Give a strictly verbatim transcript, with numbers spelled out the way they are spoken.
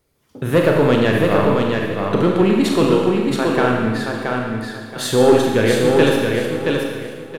δέκα κόμμα εννιά rebound, το οποίο είναι πολύ δύσκολο, πολύ δύσκολο να κάνεις, να κάνεις σε όλη την καριέρα, τελευταία, τελευταία.